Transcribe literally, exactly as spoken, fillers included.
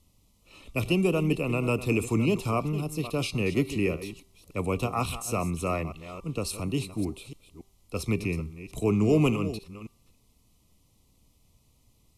Nachdem wir dann miteinander telefoniert haben, hat sich das schnell geklärt. Er wollte achtsam sein und das fand ich gut. Das mit den Pronomen und